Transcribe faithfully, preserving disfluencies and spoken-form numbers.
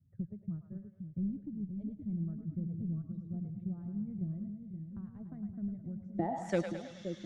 Copic marker, and you could use any kind of marking tool that you want. Just let it dry when you're done. Uh, I find permanent works best. So